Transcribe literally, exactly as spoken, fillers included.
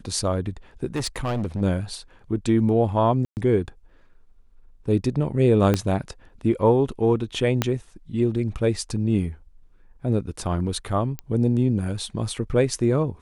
decided that this kind of nurse would do more harm than good. They did not realize that the old order changeth, yielding place to new, and that the time was come when the new nurse must replace the old.